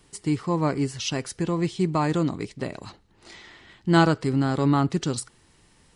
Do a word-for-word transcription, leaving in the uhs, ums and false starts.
stihova iz Šekspirovih i Bajronovih dela. Narativna romantičarska